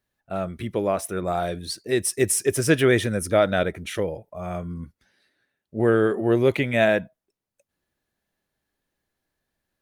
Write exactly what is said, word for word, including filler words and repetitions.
Um, people lost their lives. It's it's it's a situation that's gotten out of control. Um, we're we're looking at